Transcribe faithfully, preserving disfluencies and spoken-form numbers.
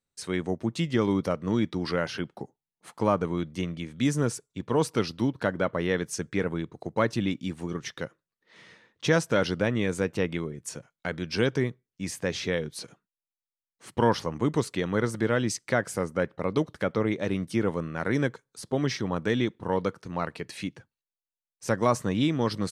своего пути делают одну и ту же ошибку. Вкладывают деньги в бизнес и просто ждут, когда появятся первые покупатели и выручка. Часто ожидание затягивается, а бюджеты истощаются. В прошлом выпуске мы разбирались, как создать продукт, который ориентирован на рынок с помощью модели Product Market Fit. Согласно ей, можно